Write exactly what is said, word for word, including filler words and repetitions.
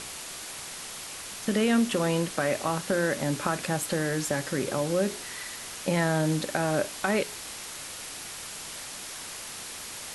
Today I'm joined by author and podcaster Zachary Elwood, and uh, I